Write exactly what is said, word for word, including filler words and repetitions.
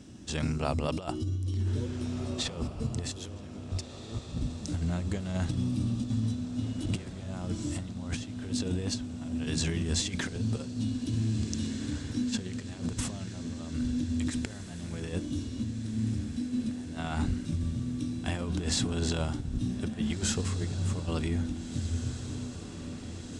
blah blah blah. So this is I'm not gonna give out any more secrets of this. It's really a secret, but so you can have the fun of um, experimenting with it. And, uh, I hope this was uh, a bit useful for for all of you.